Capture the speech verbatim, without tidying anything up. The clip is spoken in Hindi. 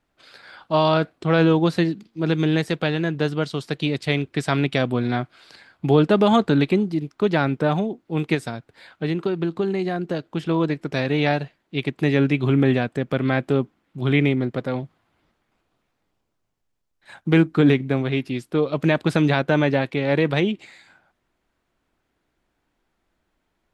और थोड़ा लोगों से मतलब मिलने से पहले ना दस बार सोचता कि अच्छा इनके सामने क्या बोलना। बोलता बहुत लेकिन जिनको जानता हूँ उनके साथ, और जिनको बिल्कुल नहीं जानता कुछ लोगों को देखता था, अरे यार ये कितने जल्दी घुल मिल जाते हैं, पर मैं तो घुल ही नहीं मिल पाता हूँ। बिल्कुल एकदम वही चीज़, तो अपने आप को समझाता मैं जाके, अरे भाई।